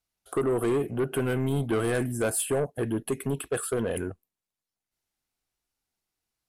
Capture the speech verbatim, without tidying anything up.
colorée, d'autonomie de réalisation et de technique personnelle.